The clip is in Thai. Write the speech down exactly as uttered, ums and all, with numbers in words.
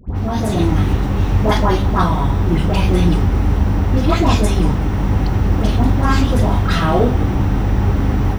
ว่าจะยังไงจะไปต่อหรือแกจะหยุดหรือถ้าแกจะหยุดแกต้องกล้าที่จะบอกเขา